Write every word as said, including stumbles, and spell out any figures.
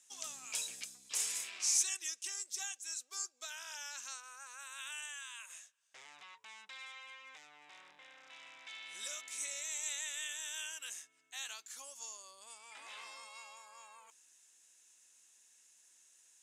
Said you can't judge this book by looking at a cover.